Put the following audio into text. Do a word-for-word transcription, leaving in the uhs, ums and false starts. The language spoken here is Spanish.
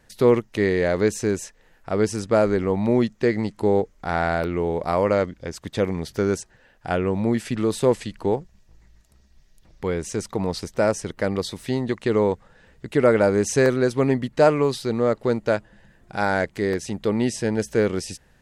store que a veces a veces va de lo muy técnico a lo, ahora escucharon ustedes, a lo muy filosófico, pues es como se está acercando a su fin. Yo quiero, yo quiero agradecerles, bueno, invitarlos de nueva cuenta a que sintonicen este resist-